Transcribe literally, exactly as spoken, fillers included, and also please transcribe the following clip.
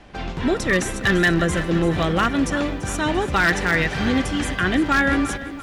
Motorists and members of the Moville, Laventille, Sarwell Barrataria communities and environs